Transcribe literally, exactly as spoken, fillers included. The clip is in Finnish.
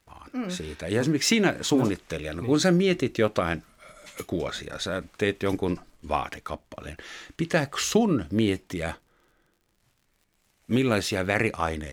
mm. siitä. Ja esimerkiksi siinä suunnittelijana, kun sä mietit jotain kuosia, sä teet jonkun vaatekappaleen, pitääkö sun miettiä, millaisia väriaineita